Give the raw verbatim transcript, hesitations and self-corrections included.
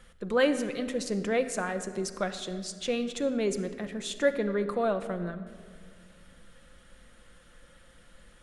The blaze of interest in Drake's eyes at these questions changed to amazement at her stricken recoil from them.